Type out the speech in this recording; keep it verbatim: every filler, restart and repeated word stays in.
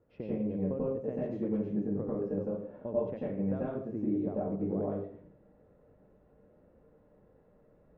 changing it, but essentially when she's in the process of, of checking this out to see if that would be right.